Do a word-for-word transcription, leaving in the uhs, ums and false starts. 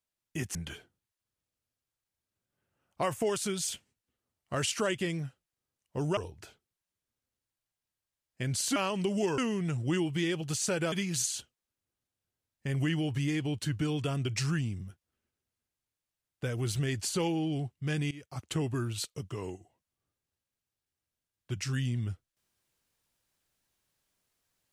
It's our forces are striking around, and soon the world. Soon we will be able to set up cities, and we will be able to build on the dream that was made so many Octobers ago. The dream